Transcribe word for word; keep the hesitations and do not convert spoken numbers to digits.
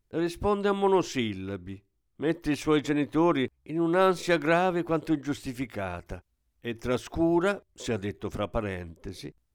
risponde a monosillabi, mette i suoi genitori in un'ansia grave quanto ingiustificata e trascura, sia detto fra parentesi,